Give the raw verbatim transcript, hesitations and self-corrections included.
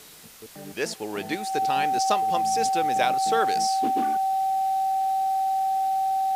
This will reduce the time the sump pump system is out of service.